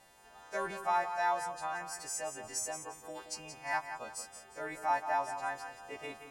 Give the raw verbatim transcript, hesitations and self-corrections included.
thirty-five thousand times to sell the December fourteen half puts. thirty-five thousand times. They paid